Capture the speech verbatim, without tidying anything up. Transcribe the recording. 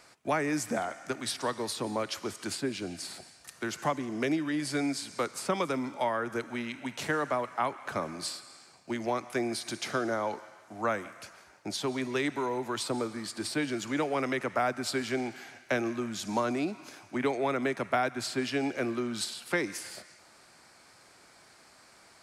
Why is that, that we struggle so much with decisions? There's probably many reasons, but some of them are that we, we care about outcomes. We want things to turn out right. And so we labor over some of these decisions. We don't want to make a bad decision and lose money. We don't want to make a bad decision and lose faith.